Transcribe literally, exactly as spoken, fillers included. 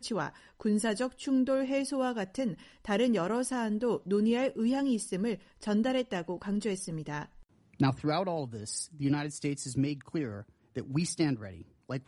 치와 군사적 충돌 해소와 같은 다른 여러 사안도 논의할 의향이 있음을 전달했다고 강조했습니다. Now, throughout all of this, the United States has made clear that we stand ready. Like